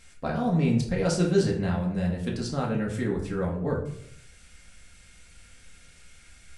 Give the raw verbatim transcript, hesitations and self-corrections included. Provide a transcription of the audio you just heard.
By all means, pay us a visit now and then if it does not interfere with your own work.